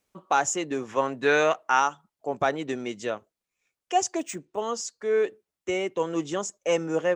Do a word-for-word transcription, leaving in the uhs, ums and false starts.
passer de vendeur à compagnie de médias, qu'est-ce que tu penses que tes- ton audience aimerait